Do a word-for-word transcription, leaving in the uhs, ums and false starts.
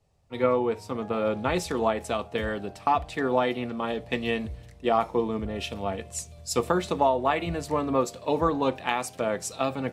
I'm going to go with some of the nicer lights out there, the top tier lighting in my opinion, the aqua illumination lights. So first of all, lighting is one of the most overlooked aspects of an